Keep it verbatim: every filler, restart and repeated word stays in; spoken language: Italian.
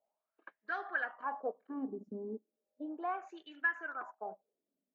Dopo l'attacco a Carlisle, gli inglesi invasero la Scozia.